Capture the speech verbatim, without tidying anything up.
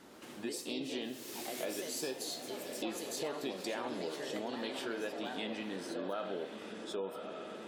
This engine, as it sits, is tilted downwards. You want to make sure that the engine is level. So if